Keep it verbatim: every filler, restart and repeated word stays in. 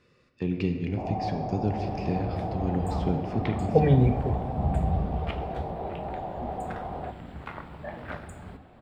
Elle gagne l'affection d'Adolf Hitler, dont elle reçoit une photographie. Domenico.